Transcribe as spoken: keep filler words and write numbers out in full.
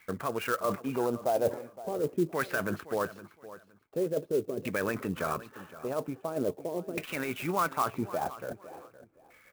and publisher of Eagle Insider, part of two forty-seven Sports. Today's episode is brought to you by LinkedIn Jobs. They help you find the qualified candidates you want to talk to faster.